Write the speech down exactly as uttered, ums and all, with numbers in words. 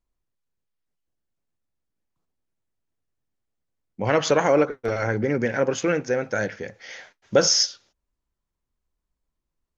ما هو انا بصراحه اقول لك، آه، بيني وبين انا برشلونه، انت زي ما انت عارف يعني. بس